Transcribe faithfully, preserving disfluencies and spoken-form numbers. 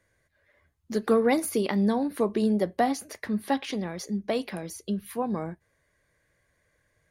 The Gorenci are known for being the best confectioners and bakers in Furmer.